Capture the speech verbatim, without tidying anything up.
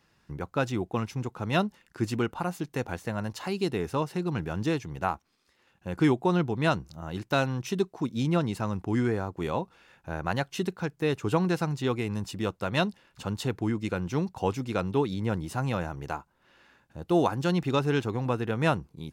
몇 가지 요건을 충족하면 그 집을 팔았을 때 발생하는 차익에 대해서 세금을 면제해 줍니다. 그 요건을 보면 일단 취득 후 이 년 이상은 보유해야 하고요. 만약 취득할 때 조정 대상 지역에 있는 집이었다면 전체 보유 기간 중 거주 기간도 이 년 이상이어야 합니다. 또 완전히 비과세를 적용받으려면 이